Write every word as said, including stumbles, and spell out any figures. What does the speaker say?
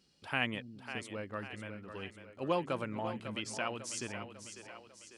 Hang it, says Weg argumentatively. A well-governed mind can be soured sitting.